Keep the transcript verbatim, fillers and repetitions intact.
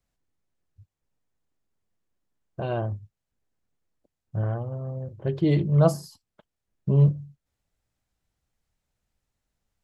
Ha. Ha. Peki nasıl? Hı.